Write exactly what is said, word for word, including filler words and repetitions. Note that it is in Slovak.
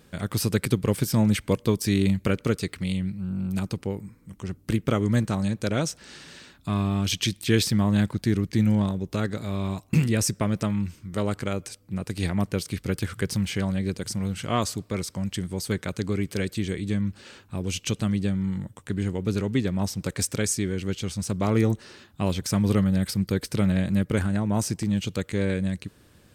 Ako sa takíto profesionálni športovci pred pretekmi na to po, akože pripravujú mentálne teraz? A že či tiež si mal nejakú tý rutinu alebo tak. A ja si pamätám veľakrát na takých amatérských pretekoch, keď som šiel niekde, tak som rozumel, že á, super, skončím vo svojej kategórii tretí, že idem, alebo že čo tam idem ako keby, že vôbec robiť, a mal som také stresy, vieš, večer som sa balil, ale že samozrejme nejak som to extra ne, nepreháňal. Mal si ty niečo také, nejaký